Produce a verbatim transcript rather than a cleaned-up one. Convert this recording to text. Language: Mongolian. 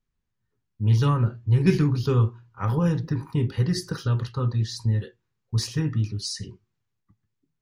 Милон нэг л өглөө Агуай эрдэмтний Парис дахь лабораторид ирснээр хүслээ биелүүлсэн юм.